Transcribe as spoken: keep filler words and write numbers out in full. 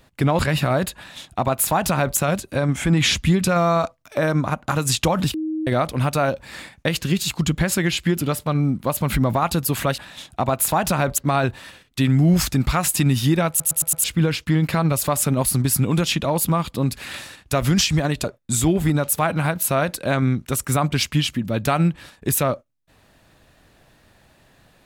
Genau, Frechheit. Aber zweite Halbzeit, ähm, finde ich, spielt er, ähm, hat, hat er sich deutlich geärgert und hat da echt richtig gute Pässe gespielt, sodass man, was man für ihn erwartet, so vielleicht. Aber zweite Halbzeit mal den Move, den Pass, den nicht jeder Spieler spielen kann, das was dann auch so ein bisschen einen Unterschied ausmacht. Und da wünsche ich mir eigentlich da, so wie in der zweiten Halbzeit ähm, das gesamte Spiel spielt, weil dann ist er